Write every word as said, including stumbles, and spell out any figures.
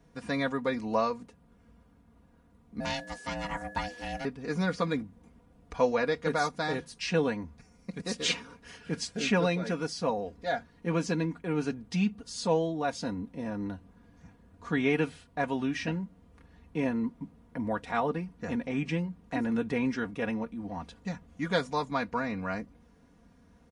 The thing everybody loved. Met the thing that everybody hated. Isn't there something poetic about it's, that? It's chilling. It's ch- it's chilling like, to the soul. Yeah. It was an it was a deep soul lesson in creative evolution, in immortality, yeah. in aging, and in the danger of getting what you want. Yeah. You guys love my brain, right?